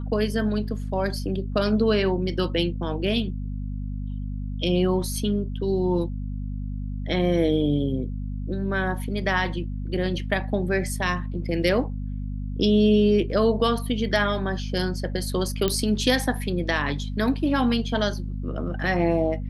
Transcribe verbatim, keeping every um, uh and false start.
coisa muito forte, assim, que quando eu me dou bem com alguém, eu sinto é, uma afinidade grande para conversar, entendeu? E eu gosto de dar uma chance a pessoas que eu senti essa afinidade. Não que realmente elas é,